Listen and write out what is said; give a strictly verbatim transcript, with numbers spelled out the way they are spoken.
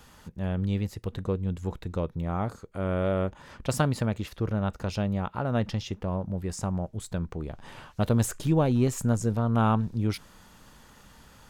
mniej więcej po tygodniu, dwóch tygodniach. Czasami są jakieś wtórne nadkażenia, ale najczęściej to, mówię, samo ustępuje. Natomiast kiła jest nazywana już